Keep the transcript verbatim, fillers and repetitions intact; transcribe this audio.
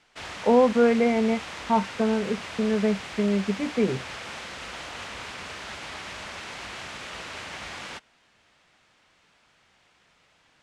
O böyle hani haftanın üç günü beş günü gibi değil.